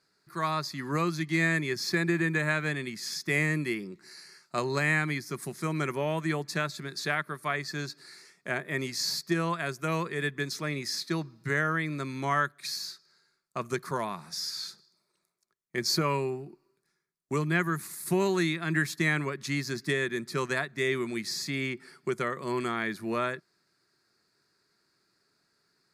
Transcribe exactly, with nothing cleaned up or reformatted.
cross, he rose again, he ascended into heaven, and he's standing. A lamb, he's the fulfillment of all the Old Testament sacrifices, uh, and he's still, as though it had been slain, he's still bearing the marks of the cross. And so we'll never fully understand what Jesus did until that day when we see with our own eyes what